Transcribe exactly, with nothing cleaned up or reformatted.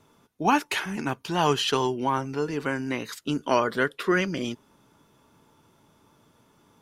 What kind of plough should one deliver next in order to remain?